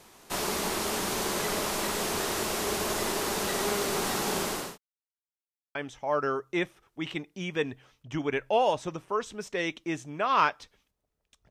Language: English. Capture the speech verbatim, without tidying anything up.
Times harder if we can even do it at all. So the first mistake is not